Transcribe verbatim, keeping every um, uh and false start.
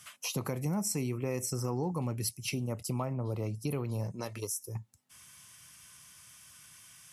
что координация является залогом обеспечения оптимального реагирования на бедствия.